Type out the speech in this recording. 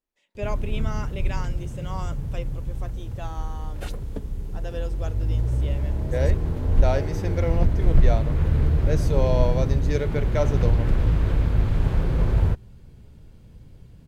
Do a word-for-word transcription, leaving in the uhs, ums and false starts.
Però prima le grandi, se no fai proprio fatica ad avere lo sguardo d'insieme. Ok, dai, mi sembra un ottimo piano. Adesso vado in giro per casa e do uno.